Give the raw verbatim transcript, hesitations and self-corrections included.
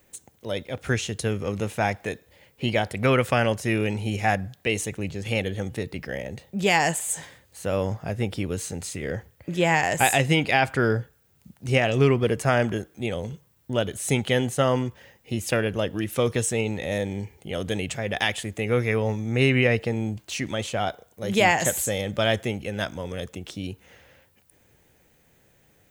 like appreciative of the fact that he got to go to Final Two and he had basically just handed him fifty grand. Yes. So I think he was sincere. Yes. I, I think after he had a little bit of time to, you know, let it sink in some, he started like refocusing, and, you know, then he tried to actually think, okay, well, maybe I can shoot my shot, like yes. he kept saying. But I think in that moment, I think he